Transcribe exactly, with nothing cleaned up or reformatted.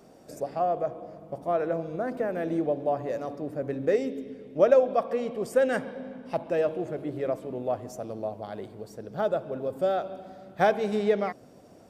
الصحابة فقال لهم: ما كان لي والله أن أطوف بالبيت ولو بقيت سنة حتى يطوف به رسول الله صلى الله عليه وسلم. هذا هو الوفاء، هذه هي مع